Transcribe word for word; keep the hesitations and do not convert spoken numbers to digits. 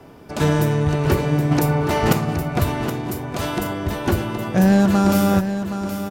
Am I